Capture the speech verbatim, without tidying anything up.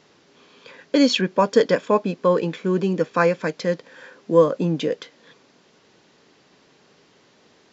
It is reported that four people, including the firefighter, were injured.